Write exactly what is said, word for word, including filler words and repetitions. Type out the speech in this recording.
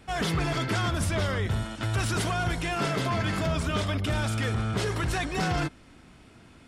Nourishment of a commissary. This is why we cannot afford to close an open casket. You protect no one.